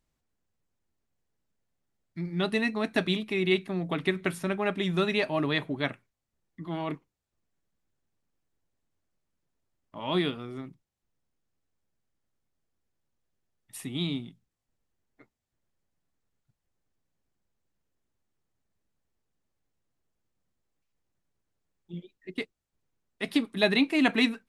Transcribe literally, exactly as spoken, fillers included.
No tiene como esta pil que diría como cualquier persona con una Play dos diría, oh, lo voy a jugar. Como, obvio, sí. Y Es que, es que la Drinka y la Play